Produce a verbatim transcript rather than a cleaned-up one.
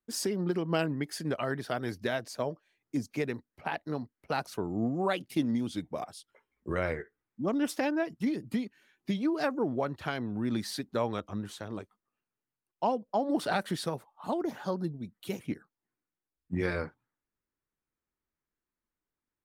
The same little man mixing the artist on his dad's song is getting platinum plaques for writing music, boss. Right. You understand that? Do you, do you, do you ever one time really sit down and understand, like, al- almost ask yourself, how the hell did we get here? Yeah.